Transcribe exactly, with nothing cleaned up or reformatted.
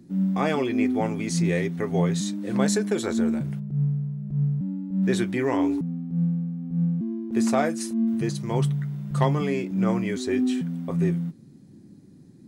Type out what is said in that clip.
I only need one V C A per voice in my synthesizer then. This would be wrong. Besides this most commonly known usage of the